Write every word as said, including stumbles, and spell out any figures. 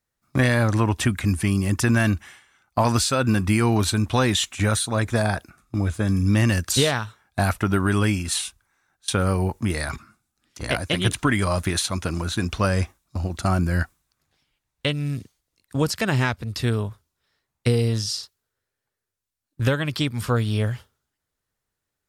Yeah, a little too convenient. And then all of a sudden, the deal was in place just like that within minutes yeah. after the release. So, yeah. Yeah, I think you, it's pretty obvious something was in play the whole time there. And what's going to happen, too, is they're going to keep him for a year.